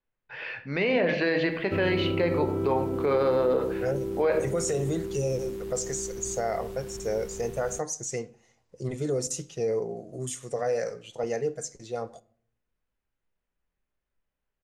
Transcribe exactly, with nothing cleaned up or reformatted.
Mais j'ai j'ai préféré Chicago. Donc, euh, Ouais. ouais. Du coup, c'est une ville qui est, parce que ça, ça- en fait, c'est c'est intéressant parce que c'est une ville aussi que, où je voudrais, je voudrais y aller parce que j'ai un